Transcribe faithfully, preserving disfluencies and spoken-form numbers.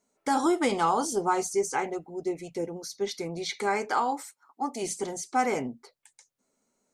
Darüber hinaus weist es eine gute Witterungsbeständigkeit auf und ist transparent.